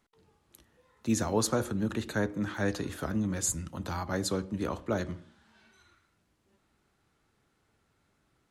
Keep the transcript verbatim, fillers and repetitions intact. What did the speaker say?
Diese Auswahl von Möglichkeiten halte ich für angemessen, und dabei sollten wir auch bleiben.